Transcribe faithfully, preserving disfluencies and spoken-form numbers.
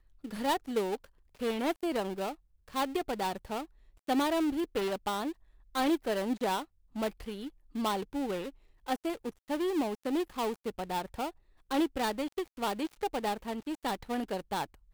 घरात लोक खेळण्याचे रंग, खाद्यपदार्थ, समारंभी पेयपान आणि करंज्या, मठरी, मालपुवे असे उत्सवी मौसमी खाऊचे पदार्थ आणि प्रादेशिक स्वादिष्ट पदार्थांची साठवण करतात.